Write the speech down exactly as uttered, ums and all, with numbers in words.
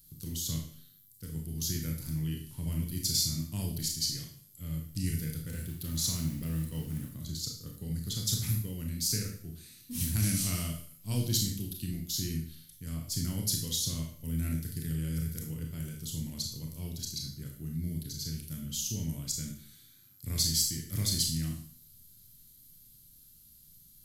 Tuossa Tervo puhui siitä, että hän oli havainnut itsessään autistisia ö, piirteitä perehdyttyään Simon Baron Cohenin, joka on siis koomikko Sacha Baron Cohenin serkku, niin hänen ö, autismitutkimuksiin. Ja siinä otsikossa oli näin, että kirjailija Jari Tervo epäilee, että suomalaiset ovat autistisempia kuin muut, ja se selittää myös suomalaisten rasisti, rasismia.